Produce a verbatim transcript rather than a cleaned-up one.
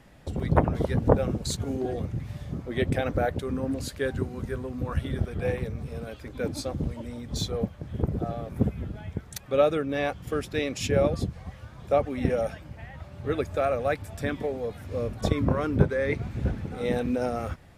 We, when we get done with school and we get kind of back to a normal schedule, we'll get a little more heat of the day, and, and I think that's something we need. So, um, but other than that, first day in Shells, thought we uh, really thought I liked the tempo of, of team run today, and uh,